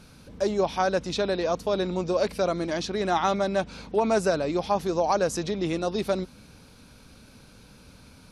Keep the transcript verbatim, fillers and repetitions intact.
أي حالة شلل أطفال منذ أكثر من عشرين عاما وما زال يحافظ على سجله نظيفا.